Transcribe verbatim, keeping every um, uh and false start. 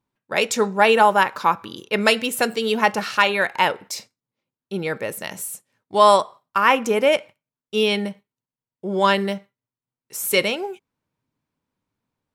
right? To write all that copy. It might be something you had to hire out in your business. Well, I did it in one sitting.